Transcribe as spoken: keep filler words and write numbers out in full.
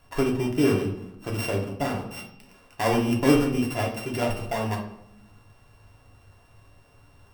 critical theory for the sake of balance. I will use both of these texts to justify my